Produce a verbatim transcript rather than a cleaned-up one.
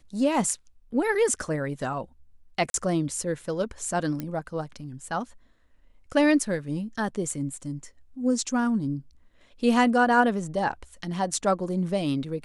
Yes, where is Clary, though? Exclaimed Sir Philip, suddenly recollecting himself. Clarence Hervey, at this instant, was drowning. He had got out of his depth, and had struggled in vain to recover